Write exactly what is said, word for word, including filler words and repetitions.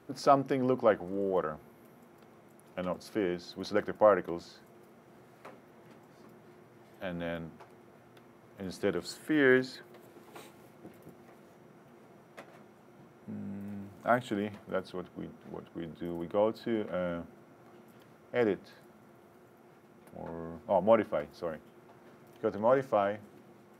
If something look like water and not spheres with electric particles, and then instead of spheres, mm, actually that's what we what we do. We go to uh, edit or oh modify. Sorry, go to modify,